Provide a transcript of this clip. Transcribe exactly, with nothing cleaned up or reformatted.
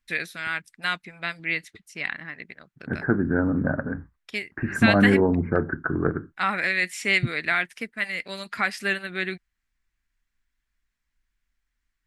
süre sonra artık ne yapayım ben Brad Pitt'i yani hani bir E noktada. tabii canım yani. Ki zaten Pişmaniye hep olmuş artık kızları. abi evet şey böyle artık hep hani onun kaşlarını böyle